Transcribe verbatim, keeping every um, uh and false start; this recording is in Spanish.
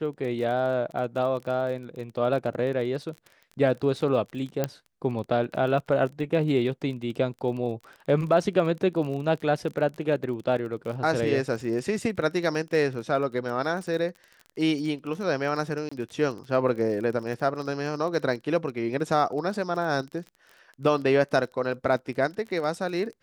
que ya has dado acá en, en toda la carrera y eso, ya tú eso lo aplicas como tal a las prácticas y ellos te indican cómo, es básicamente como una clase práctica de tributario lo que vas a hacer Así allá. es, así es. Sí, sí, prácticamente eso. O sea, lo que me van a hacer es, y, y incluso también me van a hacer una inducción. O sea, porque le también estaba preguntando y me dijo, no, que tranquilo, porque yo ingresaba una semana antes, donde iba a estar con el practicante que va a salir